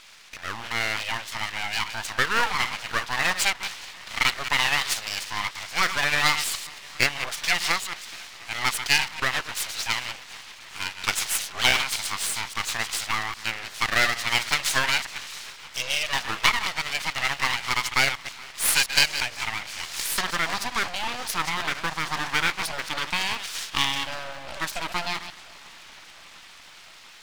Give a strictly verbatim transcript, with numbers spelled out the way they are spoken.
Una alianza de alianzas de Google, que por la noche recuperará su lista de jugadores en los casos en los que, bueno, pues se sabe que esas figuras, esas personas que estaban encerradas en ascensores, y las volvieron a tener esa tarea para dejar hasta el setenta intervenciones. Pero por la noche también se abrieron las puertas de los veranos, imagínate, y nuestra España